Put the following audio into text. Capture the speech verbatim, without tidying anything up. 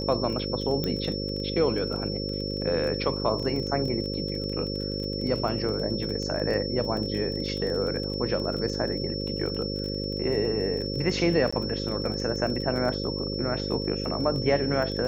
fazla anlaşması olduğu için şey oluyordu hani e, çok fazla insan gelip gidiyordu. Yabancı öğrenci vesaire, yabancı işte öyle hocalar vesaire gelip gidiyordu. E, bir de şey de yapabilirsin orada, mesela sen bir tane üniversite, oku, üniversite okuyorsun ama diğer üniversiteler